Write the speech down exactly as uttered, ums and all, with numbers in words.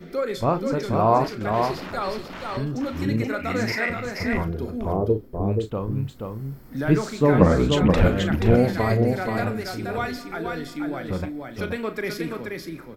Was? Ja, ja. Uno tiene que tratar de ser justo. La lógica es tratar de desigual a los desiguales. Yo tengo tres hijos.